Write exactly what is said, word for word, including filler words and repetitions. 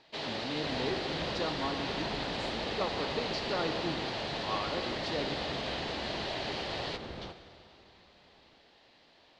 ಮನೆಯಲ್ಲೇ ಪಿಜ್ಜಾ ಮಾಡಿದ್ದು ಸಿಕ್ಕಾಪಟ್ಟೆ ಇಷ್ಟ ಆಯ್ತು. ಬಹಳ ರುಚಿಯಾಗಿತ್ತು.